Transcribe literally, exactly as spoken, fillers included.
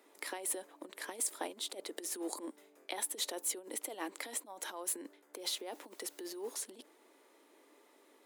Kreise und kreisfreien Städte besuchen. Erste Station ist der Landkreis Nordhausen. Der Schwerpunkt des Besuchs liegt